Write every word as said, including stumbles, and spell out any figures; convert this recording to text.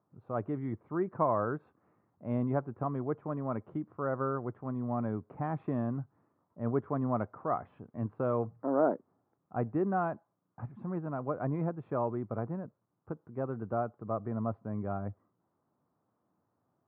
So I give you three cars, and you have to tell me which one you want to keep forever, which one you want to cash in, and which one you want to crush. And so all right. I did not, for some reason, I, I knew you had the Shelby, but I didn't put together the dots about being a Mustang guy.